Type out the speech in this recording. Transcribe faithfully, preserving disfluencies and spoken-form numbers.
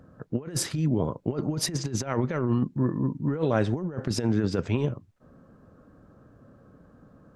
What does he want? What, what's his desire? We got to re- re- realize we're representatives of him.